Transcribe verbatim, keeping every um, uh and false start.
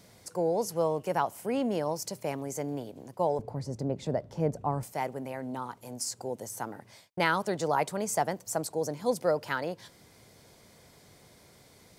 Schools will give out free meals to families in need. And the goal, of course, is to make sure that kids are fed when they are not in school this summer. Now, through July twenty-seventh, some schools in Hillsborough County